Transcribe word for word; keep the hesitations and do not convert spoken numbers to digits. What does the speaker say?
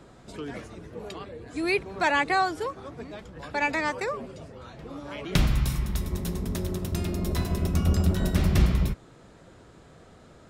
You eat paratha also? Paratha खाते हो?